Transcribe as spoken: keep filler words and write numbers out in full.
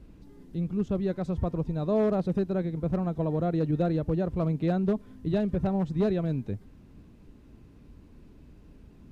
Incluso había casas patrocinadoras, etcétera, que empezaron a colaborar y ayudar y apoyar Flamenqueando, y ya empezamos diariamente.